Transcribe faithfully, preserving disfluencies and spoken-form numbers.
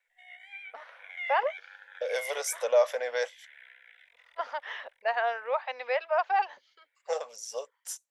فعلا؟ ايفرست طلع في نيبال. ده احنا نروح النيبال بقى فعلا. بالظبط.